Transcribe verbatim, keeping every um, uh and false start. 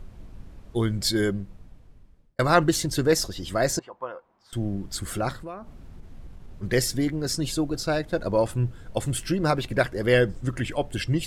Und ähm, er war ein bisschen zu wässrig. Ich weiß nicht, ob er zu, zu flach war und deswegen es nicht so gezeigt hat. Aber auf dem, auf dem Stream habe ich gedacht, er wäre wirklich optisch nicht